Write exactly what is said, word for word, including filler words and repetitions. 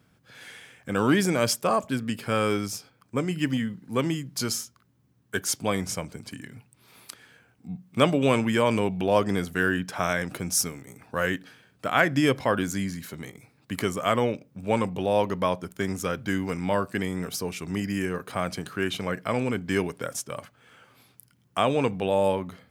And the reason I stopped is because let me give you, let me just explain something to you. Number one, we all know blogging is very time consuming, right? The idea part is easy for me because I don't want to blog about the things I do in marketing or social media or content creation. Like, I don't want to deal with that stuff. I want to blog